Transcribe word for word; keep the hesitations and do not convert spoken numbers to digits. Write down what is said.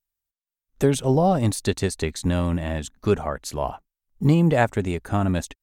There's a law in statistics known as Goodhart's Law, named after the economist